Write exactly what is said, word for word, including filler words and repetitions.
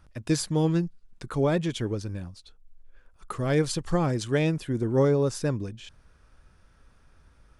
At this moment the coadjutor was announced. A cry of surprise ran through the royal assemblage.